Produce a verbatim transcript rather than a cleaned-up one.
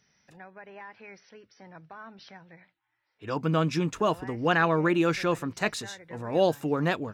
But nobody out here sleeps in a bomb shelter. It opened on June twelfth with a one-hour radio show from Texas over all four networks.